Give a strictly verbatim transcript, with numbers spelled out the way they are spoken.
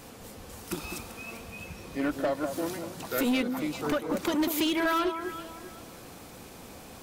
Inner cover for me? Are you put, putting the feeder on?